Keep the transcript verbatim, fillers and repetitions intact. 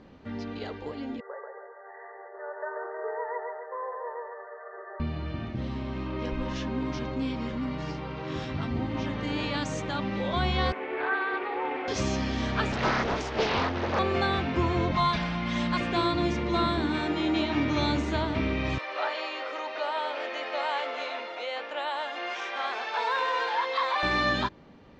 Я боли не... Я больше, может, не вернусь, а может, и я с тобой останусь. Останусь пеплом на губах, останусь пламенем в глазах, в твоих руках дыханием ветра.